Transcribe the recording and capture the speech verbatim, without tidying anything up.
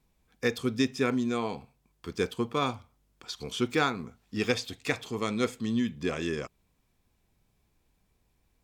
Être déterminant, peut-être pas, parce qu'on se calme. Il reste quatre-vingt-neuf minutes derrière.